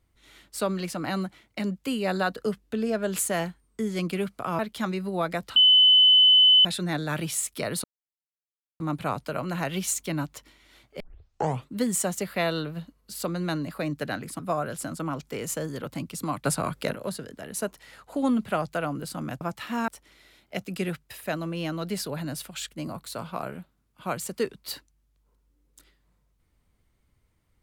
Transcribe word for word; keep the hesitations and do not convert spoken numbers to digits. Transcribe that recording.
Som liksom en, en delad upplevelse i en grupp av, här kan vi våga ta personella risker som man pratar om. Den här risken att eh, visa sig själv som en människa, inte den liksom varelsen som alltid säger och tänker smarta saker och så vidare. Så att hon pratar om det som ett, att här ett gruppfenomen, och det är så hennes forskning också har, har sett ut.